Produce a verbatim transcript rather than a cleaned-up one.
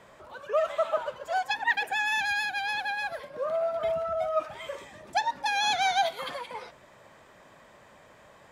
주장으로 가자! 잡았다!